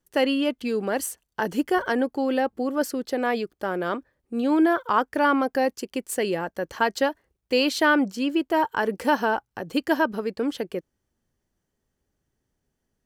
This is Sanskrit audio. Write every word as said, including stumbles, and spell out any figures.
स्तरीय ट्यूमर्स्, अधिक अनुकूल पूर्वसूचनायुक्तानां, न्यून आक्रामक चिकित्सया तथा च तेषां जीवित अर्घः अधिकः भवितुं शक्यते।